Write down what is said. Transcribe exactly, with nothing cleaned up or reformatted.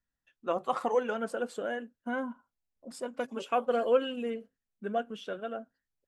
لو هتأخر قول لي وأنا أسألك سؤال. ها؟ أسئلتك مش حاضرة قول لي، دماغك مش شغالة.